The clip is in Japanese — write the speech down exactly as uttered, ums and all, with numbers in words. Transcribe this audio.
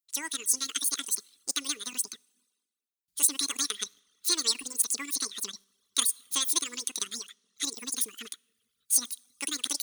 女王からの信頼の証であるとして、一旦村をなだ下ろしていた。そして迎えた穏やかな春。生命の喜びに満ちた希望の世界が始まる。ただし、それは全ての者にとってではないようだ。春にうごめき出すのはハマった。しがつ、国内のカトリック